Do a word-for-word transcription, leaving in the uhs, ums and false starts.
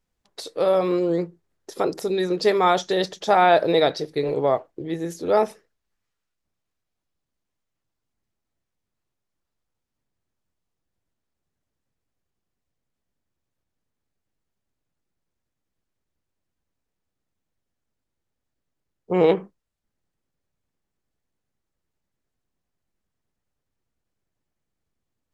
Ähm, von, zu diesem Thema stehe ich total negativ gegenüber. Wie siehst du das? Mhm.